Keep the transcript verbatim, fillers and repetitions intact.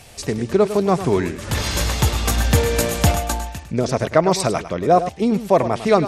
Este micrófono azul. Nos acercamos a la actualidad, información,